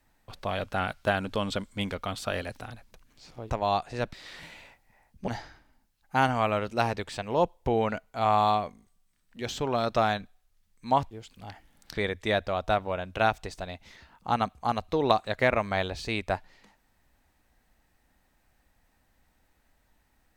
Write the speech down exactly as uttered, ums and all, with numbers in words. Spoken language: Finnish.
kohtaa, ja tämä, tämä nyt on se, minkä kanssa eletään. Että. Tavaa, siis N H L on nyt lähetyksen loppuun. Uh, jos sulla on jotain mat- just näin, piiritietoa tämän vuoden draftista, niin anna, anna tulla ja kerro meille siitä.